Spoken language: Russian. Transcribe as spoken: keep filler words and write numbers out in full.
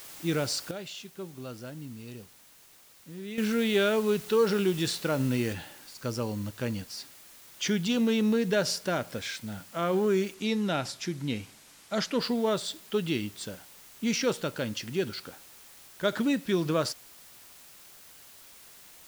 и рассказчиков глазами мерил. «Вижу я, вы тоже люди странные», — сказал он наконец. «Чудимые мы достаточно, а вы и нас чудней. А что ж у вас то деется? Еще стаканчик, дедушка». Как выпил два